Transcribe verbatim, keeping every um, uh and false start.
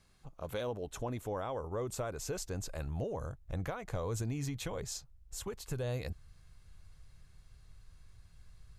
Available twenty-four hour roadside assistance and more, and Geico is an easy choice. Switch today and